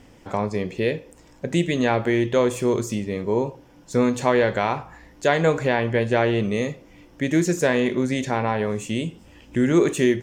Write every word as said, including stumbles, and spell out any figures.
ခေါင်းစဉ်ဖြစ်အသိပညာပေးတော့ရှိုးအစီအစဉ်ကိုဇွန်၆ရက်ကကျိုင်းတုံခရိုင်ပြန်ကြားရေးနှင့်ပြည်သူ့စစ်ဆန်ရေးဦးစီးဌာနရုံးရှိလူထုအခြေ